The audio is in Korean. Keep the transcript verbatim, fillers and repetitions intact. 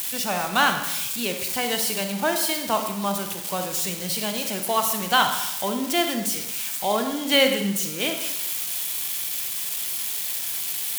주셔야만 이 에피타이저 시간이 훨씬 더 입맛을 돋궈줄 수 있는 시간이 될 것 같습니다. 언제든지 언제든지